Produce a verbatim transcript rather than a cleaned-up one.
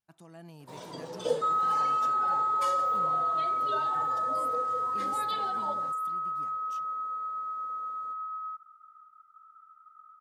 La neve che da giorno copriva la città in una punta e le strade in lastre di ghiaccio.